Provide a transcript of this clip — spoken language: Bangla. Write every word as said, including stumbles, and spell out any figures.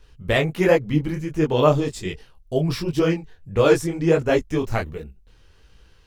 ব্যাঙ্কের এক বিবৃতিতে বলা হয়েছে, অংশু জৈন ডয়েশ ইন্ডিয়ার দায়িত্বেও থাকবেন।